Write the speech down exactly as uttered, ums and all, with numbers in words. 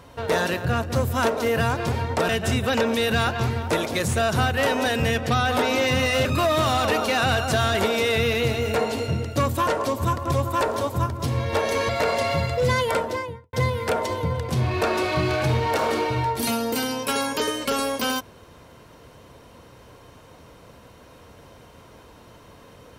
प्यार का तोहफा तेरा है जीवन मेरा, दिल के सहारे मैंने पा लिए, को और क्या चाहिए। तोहफा तोहफा तोहफा तोहफा